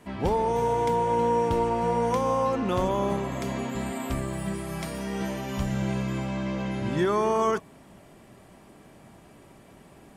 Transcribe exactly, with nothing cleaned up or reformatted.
Oh no, you're